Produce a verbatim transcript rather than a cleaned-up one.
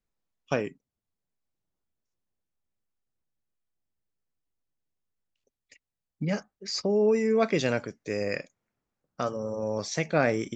はい。いや、そういうわけじゃなくて、あのー世界